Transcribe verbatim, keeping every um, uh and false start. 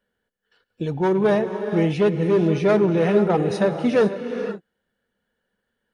Li gor we wêje divê mijar û lehengên li ser kîjan